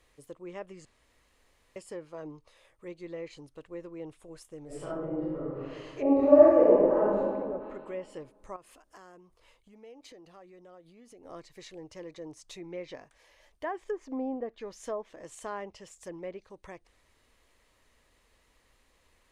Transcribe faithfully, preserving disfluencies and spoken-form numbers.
is that we have these aggressive um, regulations, but whether we enforce them is something different. In closing, um, talking of progressive, Prof, um, you mentioned how you're now using artificial intelligence to measure. Does this mean that yourself as scientists and medical practitioners